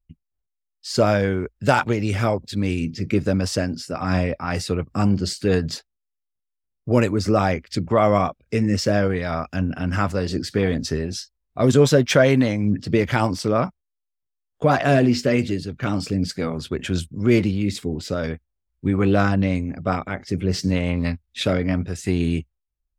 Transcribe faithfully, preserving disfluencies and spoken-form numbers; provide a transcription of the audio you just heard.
So that really helped me to give them a sense that I, I sort of understood what it was like to grow up in this area and, and have those experiences. I was also training to be a counselor, quite early stages of counseling skills, which was really useful. So we were learning about active listening and showing empathy,